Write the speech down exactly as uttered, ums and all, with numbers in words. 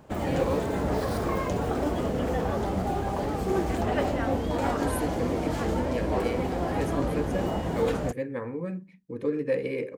أو اسم الخدمة عموما، وتقول لي ده إيه